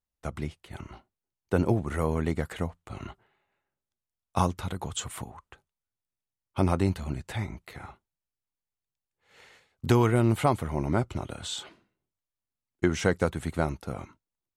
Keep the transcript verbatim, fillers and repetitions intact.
lätta blicken, den orörliga kroppen. Allt hade gått så fort. Han hade inte hunnit tänka. Dörren framför honom öppnades. Ursäkta att du fick vänta.